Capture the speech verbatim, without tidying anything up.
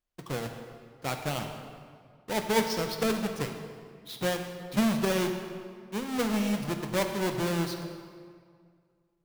nicole dot com. Well, folks, I've studied the tape. Spent Tuesday in the weeds with the Buffalo Bills